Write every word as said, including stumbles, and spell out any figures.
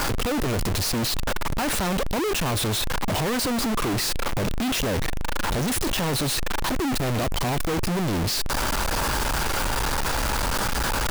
The clothing of the deceased, I found on the trousers a horizontal crease on each leg, as if the trousers had been turned up halfway to the knees.